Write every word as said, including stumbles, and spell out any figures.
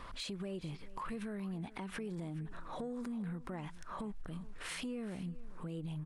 She waited, quivering in every limb, holding her breath, hoping, fearing, waiting.